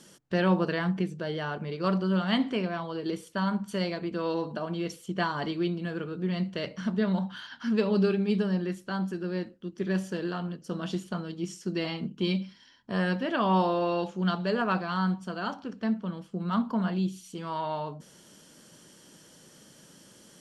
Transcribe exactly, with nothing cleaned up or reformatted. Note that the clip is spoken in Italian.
però potrei anche sbagliarmi. Ricordo solamente che avevamo delle stanze, capito, da universitari, quindi noi probabilmente abbiamo, abbiamo dormito nelle stanze dove tutto il resto dell'anno, insomma, ci stanno gli studenti. Eh, però fu una bella vacanza, tra l'altro il tempo non fu manco malissimo.